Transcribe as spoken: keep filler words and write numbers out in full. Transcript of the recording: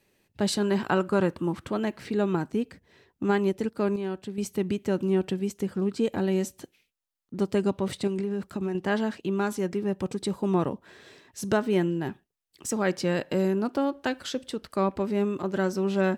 pasionych algorytmów. Członek Philomatic ma nie tylko nieoczywiste bity od nieoczywistych ludzi, ale jest do tego powściągliwy w komentarzach i ma zjadliwe poczucie humoru. Zbawienne. Słuchajcie, no to tak szybciutko powiem od razu, że